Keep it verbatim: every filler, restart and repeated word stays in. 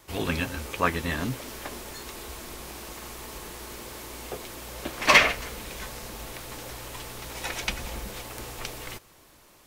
holding it and plug it in.